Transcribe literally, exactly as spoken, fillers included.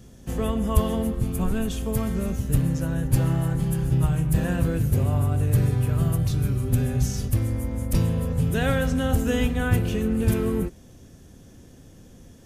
From home, punished for the things I've done, I never thought it'd come to this. There is nothing I can do.